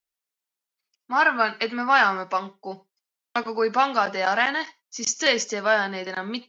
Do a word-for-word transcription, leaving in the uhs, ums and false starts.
Ma arvan, et me vajame panku, aga kui pangad ei arene, siis tõesti ei vaja neid enam mitte